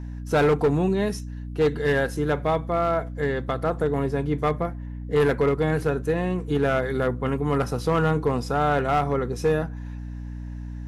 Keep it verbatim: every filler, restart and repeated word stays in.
O sea, lo común es que eh, así la papa, eh, patata, como dicen aquí, papa, eh, la colocan en el sartén y la, la ponen como la sazonan con sal, ajo, lo que sea.